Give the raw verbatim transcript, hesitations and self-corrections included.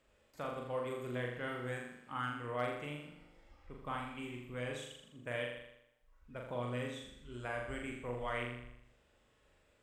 Start the body of the letter with "I am writing to kindly request that the college library provide